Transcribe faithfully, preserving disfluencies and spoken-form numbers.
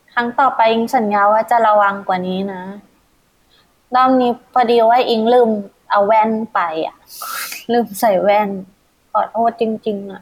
ครั้งต่อไปอิงสัญญาว่าจะระวังกว่านี้นะรอบนี้พอดีว่าอิงลืมเอาแว่นไปอ่ะลืมใส่แว่นขอโทษจริงๆอ่ะ